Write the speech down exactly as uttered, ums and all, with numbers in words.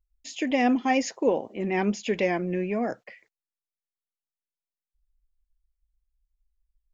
Amsterdam High School in Amsterdam, New York.